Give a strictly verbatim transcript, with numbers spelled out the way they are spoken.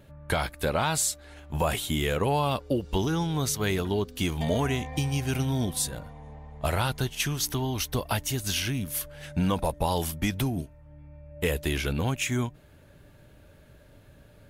Как-то раз Вахиероа уплыл на своей лодке в море и не вернулся. Рата чувствовал, что отец жив, но попал в беду. Этой же ночью